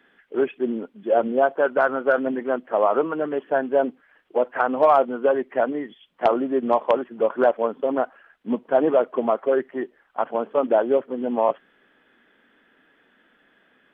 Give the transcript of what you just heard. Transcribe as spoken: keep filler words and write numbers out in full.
رشد جمعیت در نظر نمیگیرن، تورم نمیسنجن و تنها از نظر کمی تولید ناخالص داخل افغانستان مبتنی بر کمک‌هایی که افغانستان دریافت می‌کنه